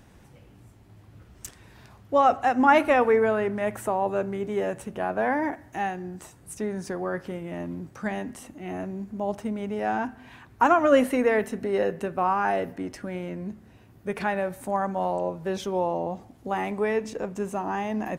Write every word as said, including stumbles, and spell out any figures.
Well, at MICA, we really mix all the media together, and students are working in print and multimedia. I don't really see there to be a divide between the kind of formal visual language of design. I